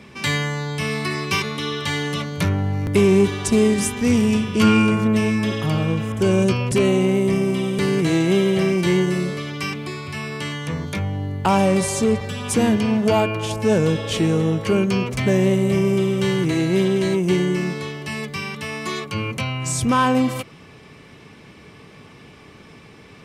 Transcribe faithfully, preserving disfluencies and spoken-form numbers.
It is the evening of the day. I sit and watch the children play, smiling